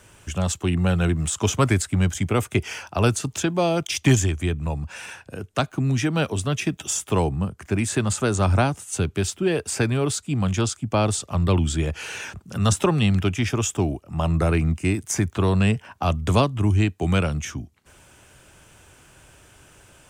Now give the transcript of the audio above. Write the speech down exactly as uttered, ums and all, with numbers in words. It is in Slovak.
Možná spojíme, nevím, s kosmetickými přípravky, ale co třeba čtyři v jednom, tak můžeme označit strom, který si na své zahrádce pěstuje seniorský manželský pár z Andaluzie. Na stromě jim totiž rostou mandarinky, citrony a dva druhy pomerančů.